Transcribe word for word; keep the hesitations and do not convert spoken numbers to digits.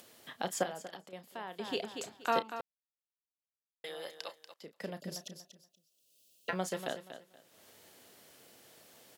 Att, så här, att, att det är en färdighet. Typ. Ja. Och typ kunna kunna man sig för